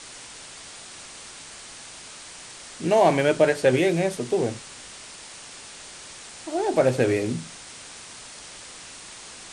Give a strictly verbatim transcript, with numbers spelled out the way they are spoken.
No, a mí me parece bien eso, tú ves. A mí me parece bien.